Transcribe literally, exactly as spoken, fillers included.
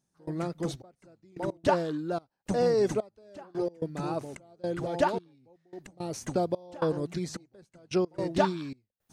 con la cosparsa di Montella. Ehi fratello, ma fratello chi? Ma sta buono, ti si pesta giovedì.